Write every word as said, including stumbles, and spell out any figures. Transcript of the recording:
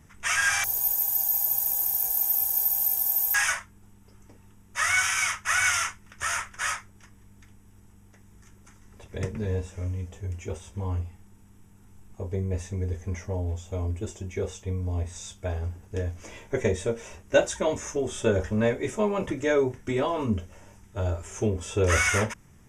It's a bit there, so I need to adjust my, I've been messing with the controls, so I'm just adjusting my span there. Okay, so that's gone full circle. Now if I want to go beyond uh, full circle,